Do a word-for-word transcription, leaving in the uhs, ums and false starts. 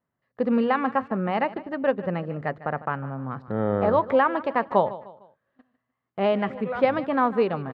Και ότι μιλάμε κάθε μέρα και ότι δεν πρόκειται να γίνει κάτι παραπάνω με εμάς. Mm. Εγώ κλάμα και κακό. Ε, να χτυπιέμαι και να οδύρωμαι.